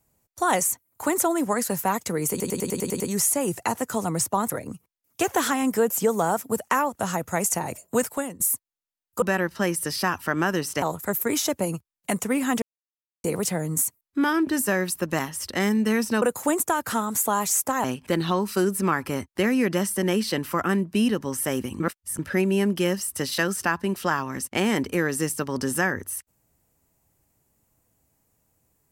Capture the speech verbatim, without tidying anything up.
Plus, Quince only works with factories that use safe, ethical, and responsible. Get the high-end goods you'll love without the high price tag with Quince. Go better place to shop for Mother's Day for free shipping and three hundred day returns. Mom deserves the best, and there's no go to quince.com slash style than Whole Foods Market. They're your destination for unbeatable savings, some premium gifts to show-stopping flowers and irresistible desserts.